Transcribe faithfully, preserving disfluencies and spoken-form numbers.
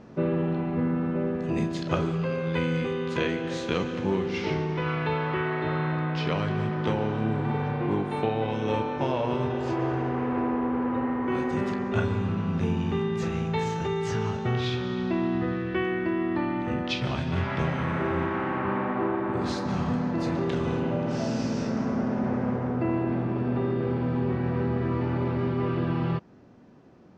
and it only takes a push. China doll will fall apart, but it only takes a touch, and China doll will start to dance.